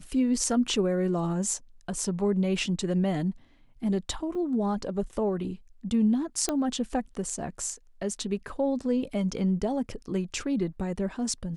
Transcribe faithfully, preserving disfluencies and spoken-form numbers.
few sumptuary laws, a subordination to the men, and a total want of authority do not so much affect the sex as to be coldly and indelicately treated by their husband.